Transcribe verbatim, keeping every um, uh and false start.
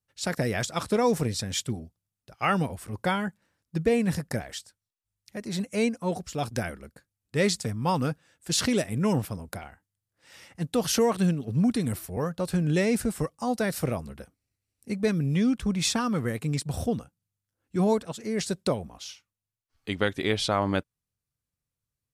zakt hij juist achterover in zijn stoel, de armen over elkaar, de benen gekruist. Het is in één oogopslag duidelijk. Deze twee mannen verschillen enorm van elkaar. En toch zorgde hun ontmoeting ervoor dat hun leven voor altijd veranderde. Ik ben benieuwd hoe die samenwerking is begonnen. Je hoort als eerste Thomas. Ik werkte eerst samen met